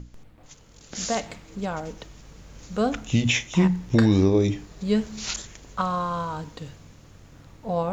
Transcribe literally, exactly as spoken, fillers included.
Backyard. B. Птички пудовой. Yard. Or